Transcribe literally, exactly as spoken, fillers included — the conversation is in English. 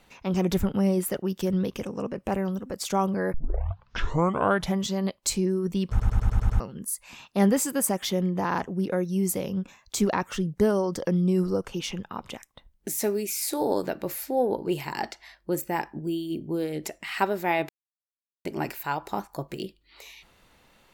and kind of different ways that we can make it a little bit better, a little bit stronger. Turn our attention to the bones. And this is the section that we are using to actually build a new location object. So we saw that before what we had was that we would have a variable like file path copy.